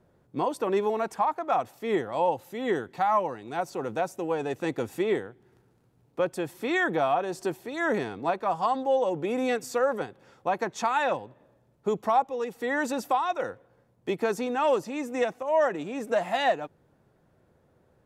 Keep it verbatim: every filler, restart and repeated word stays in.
Most don't even want to talk about fear. Oh, fear, cowering, that sort of, that's the way they think of fear. But to fear God is to fear Him like a humble, obedient servant, like a child who properly fears his father because he knows He's the authority, He's the head.